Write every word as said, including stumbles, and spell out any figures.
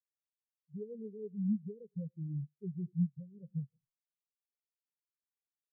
The only way that you get a cookie is if you brought a cookie.